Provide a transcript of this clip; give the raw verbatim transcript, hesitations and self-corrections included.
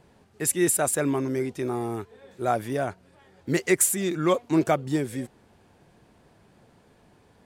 Est-ce que ça seulement nous mérite dans la vie? Mais si l'autre monde qui bien vivre